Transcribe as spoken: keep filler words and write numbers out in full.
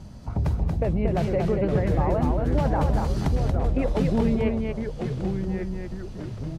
Pewnie dlatego, że zajmowałem składam. I ogólnie, i ogólnie,